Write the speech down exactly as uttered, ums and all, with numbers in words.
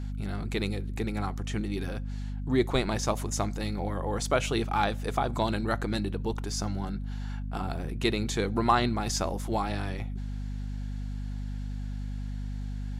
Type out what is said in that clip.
you know, getting a getting an opportunity to reacquaint myself with something, or or especially if I've if I've gone and recommended a book to someone, uh, getting to remind myself why I